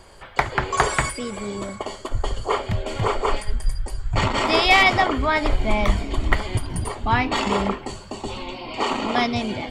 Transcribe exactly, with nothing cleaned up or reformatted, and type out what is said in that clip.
Feeding. They are the one fed. Part two. I'm gonna name them.